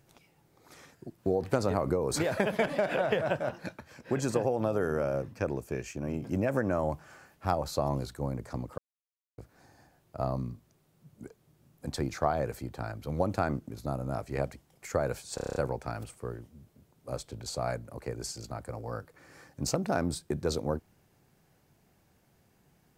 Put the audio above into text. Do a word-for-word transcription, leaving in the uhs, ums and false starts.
Well, it depends on how it goes. Yeah. yeah. Which is a whole other uh, kettle of fish. You know, you, you never know how a song is going to come across um, until you try it a few times. And one time is not enough. You have to try it several times for us to decide, okay, this is not going to work. And sometimes it doesn't work